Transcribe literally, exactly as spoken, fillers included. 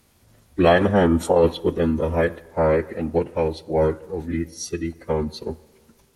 Blenheim falls within the Hyde Park and Woodhouse ward of Leeds City Council.